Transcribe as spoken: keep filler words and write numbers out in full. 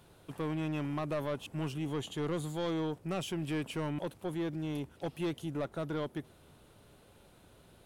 Uzupełnieniem ma dawać możliwość rozwoju naszym dzieciom, odpowiedniej opieki dla kadry opiekuńczej.